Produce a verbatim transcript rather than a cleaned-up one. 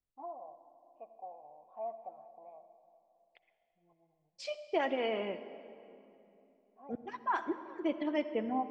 もう結構流行ってますね。うん。チってあれ、はい。生、生で食べても